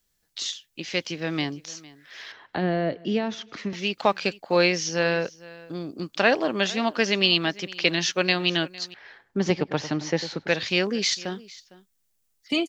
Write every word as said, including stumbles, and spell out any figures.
efetivamente. Uh, e acho que vi qualquer coisa, um, um trailer, mas vi uma coisa mínima, tipo pequena, chegou nem um minuto. Mas aquilo pareceu-me ser super realista. Sim,